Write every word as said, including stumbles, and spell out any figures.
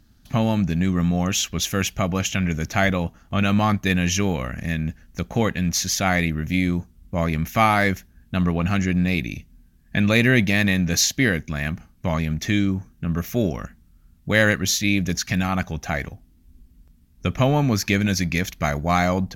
poem, The New Remorse, was first published under the title Un Amant en Azur in The Court and Society Review, Volume five, number one hundred eighty, and later again in The Spirit Lamp, Volume two, number four, where it received its canonical title. The poem was given as a gift by Wilde